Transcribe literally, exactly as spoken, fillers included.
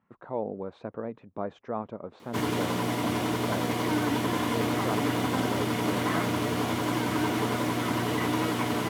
of coal were separated by strata of sandstone.